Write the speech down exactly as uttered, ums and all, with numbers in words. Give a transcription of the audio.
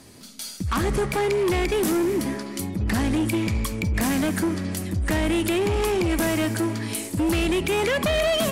ಅದು ಪನ್ನಡಿ ಒಂದು ಕಲಿಗೆ ಕಲಕು ಕರಿಗೆ ವರಕು ಮೆಲಿಕೆಲು ತೆರೆಗೆ